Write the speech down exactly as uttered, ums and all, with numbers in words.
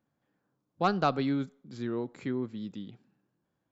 one W zero Q V D